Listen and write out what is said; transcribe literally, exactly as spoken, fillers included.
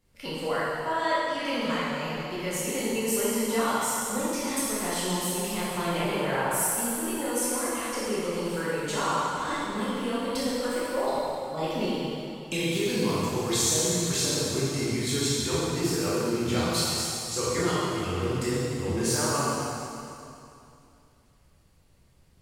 Looking for, but you didn't hire me because you didn't use LinkedIn Jobs. LinkedIn has professionals you can't find anywhere else, including those who aren't actively looking for a new job, but might be open to the perfect role, like me. In a given month, over seventy percent of LinkedIn users don't visit other leading job sites. So if you're not looking on LinkedIn, don't miss out on